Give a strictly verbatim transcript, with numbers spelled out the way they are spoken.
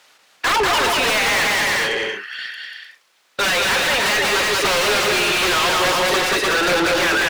I want to see that happen. Like, I think that episode, you know, I was going to take it another kind of